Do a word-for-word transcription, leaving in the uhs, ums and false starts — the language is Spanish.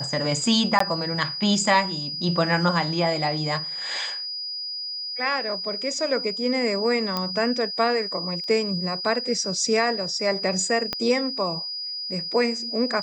cervecita, comer unas pizzas y, y ponernos al día de la vida. Claro, porque eso es lo que tiene de bueno, tanto el pádel como el tenis, la parte social, o sea, el tercer tiempo, después un café